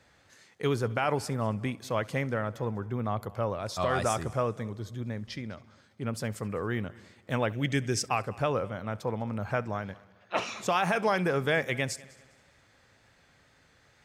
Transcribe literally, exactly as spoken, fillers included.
It was a battle scene on beat. So I came there and I told them we're doing acapella. I started oh, I the acapella thing with this dude named Chino, you know what I'm saying, from the arena. And like we did this acapella event and I told him I'm gonna headline it. So I headlined the event against